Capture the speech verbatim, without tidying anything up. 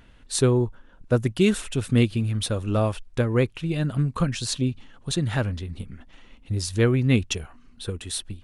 so that the gift of making himself loved directly and unconsciously was inherent in him, in his very nature, so to speak.